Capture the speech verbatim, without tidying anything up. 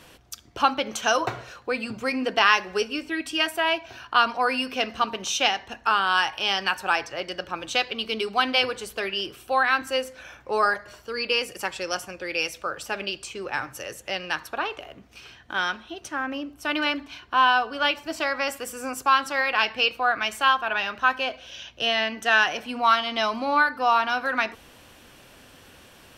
pump and tote, where you bring the bag with you through T S A, um, or you can pump and ship, uh, and that's what I did. I did the pump and ship, and you can do one day, which is thirty-four ounces, or three days. It's actually less than three days for seventy-two ounces, and that's what I did. Um, hey, Tommy. So anyway, uh, we liked the service. This isn't sponsored. I paid for it myself out of my own pocket, and uh, if you want to know more, go on over to my